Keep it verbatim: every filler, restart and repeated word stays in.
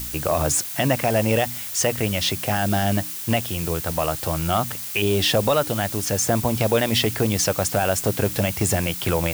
az. Ennek ellenére Szekrényesi Kálmán nekiindult a Balatonnak, és a Balaton átúszás szempontjából nem is egy könnyű szakaszt választott, rögtön egy tizennégy kilométer